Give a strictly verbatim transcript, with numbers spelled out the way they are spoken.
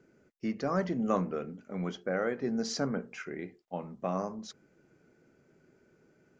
He died in London and was buried in the cemetery on Barnes.